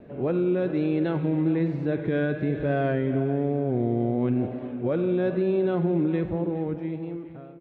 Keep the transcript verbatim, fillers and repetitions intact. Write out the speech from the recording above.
والذين هم للزكاة فاعلون والذين هم لفروجهم